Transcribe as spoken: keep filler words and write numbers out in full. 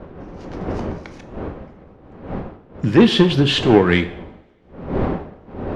This is the story